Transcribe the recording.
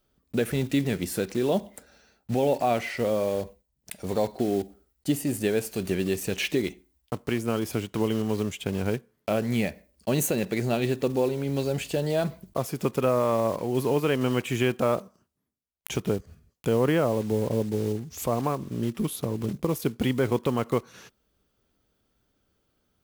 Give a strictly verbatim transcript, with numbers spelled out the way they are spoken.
definitívne vysvetlilo, bolo až v roku devätnásťstodeväťdesiatštyri. A priznali sa, že to boli mimozemšťania, hej? A nie. Oni sa nepriznali, že to boli mimozemšťania. Asi to teda ozrejmeme, čiže je tá... Čo to je? Teória? Alebo, alebo fáma? Mýtus? Alebo proste príbeh o tom, ako